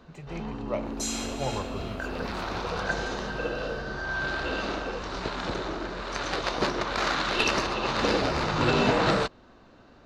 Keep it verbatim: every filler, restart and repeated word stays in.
to David Wright, former producer.